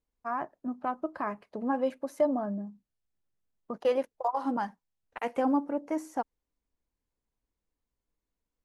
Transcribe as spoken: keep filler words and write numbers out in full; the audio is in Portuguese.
tá? No próprio cacto, uma vez por semana, porque ele forma até uma proteção.